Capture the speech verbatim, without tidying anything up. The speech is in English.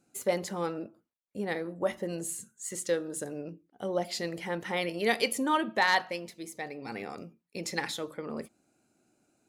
spent on, you know, weapons systems and election campaigning. You know, it's not a bad thing to be spending money on international criminal.